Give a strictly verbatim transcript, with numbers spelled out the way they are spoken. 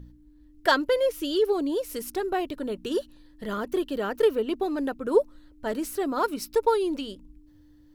Company సీఈఓని system బయటకు నెట్టి, రాత్రికి రాత్రి వెళ్లిపొమ్మన్నప్పుడు పరిశ్రమ విస్తుపోయింది.